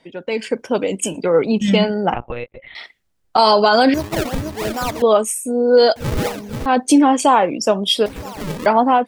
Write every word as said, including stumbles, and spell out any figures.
就 day trip 特别近，就是一天来回。嗯、呃，完了之后，那不勒斯它经常下雨，在我们去的时候，然后它